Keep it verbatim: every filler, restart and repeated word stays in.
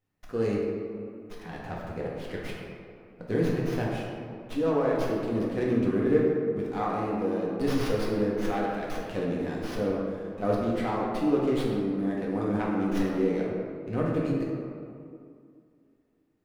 Glade, kind of tough to get a prescription. But there is an exception. G L Y fifteen is a ketamine derivative without any of the disassociated side effects that ketamine has. So that was being trialed at two locations in America, and one of them happened in San Diego. In order to meet the